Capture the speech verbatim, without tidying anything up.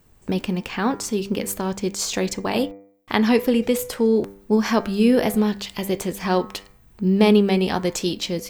make an account so you can get started straight away. And hopefully this tool will help you as much as it has helped many, many other teachers